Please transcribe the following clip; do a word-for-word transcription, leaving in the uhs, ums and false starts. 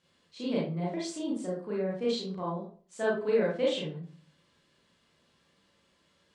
She had never seen so queer a fishing pole, so queer a fisherman.